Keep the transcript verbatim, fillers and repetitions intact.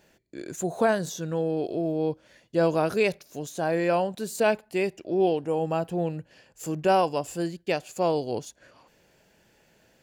få chansen att, att göra rätt för sig. Jag har inte sagt ett ord om att hon fördärvar fikat för oss.